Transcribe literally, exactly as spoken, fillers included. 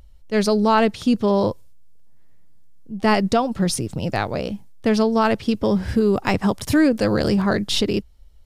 There's a lot of people that don't perceive me that way. There's a lot of people who I've helped through the really hard, shitty